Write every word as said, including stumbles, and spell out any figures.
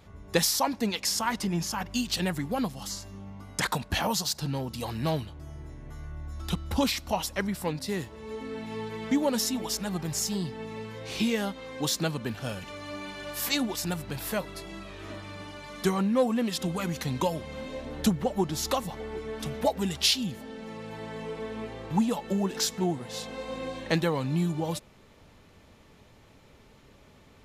There's something exciting inside each and every one of us that compels us to know the unknown, to push past every frontier. We want to see what's never been seen, hear what's never been heard, feel what's never been felt. There are no limits to where we can go, to what we'll discover, to what we'll achieve. We are all explorers, and there are new worlds